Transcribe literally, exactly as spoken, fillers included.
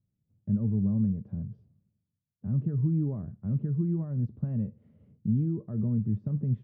and overwhelming at times. I don't care who you are. I don't care who you are on this planet. You are going through something